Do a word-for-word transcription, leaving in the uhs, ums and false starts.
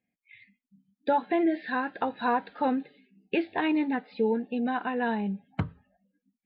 Doch wenn es hart auf hart kommt, ist eine Nation immer allein.